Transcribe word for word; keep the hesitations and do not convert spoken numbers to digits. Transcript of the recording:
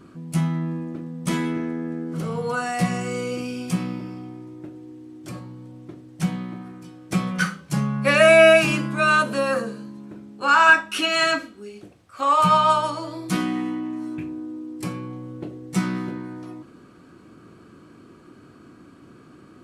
away. Hey brother, why can't we call?